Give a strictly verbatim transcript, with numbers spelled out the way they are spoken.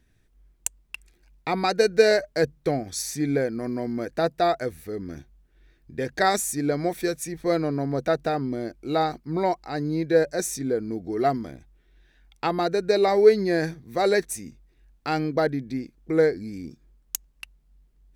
Amadede etɔ̃ si le nɔnɔmetata eve me. Ɖeka si le mɔfiati ƒe nɔnɔmetata me la mlɔ anyi ɖe esi le nogo la me. Amadede la woe nye valeti, aŋgbaɖiɖi kple ʋi.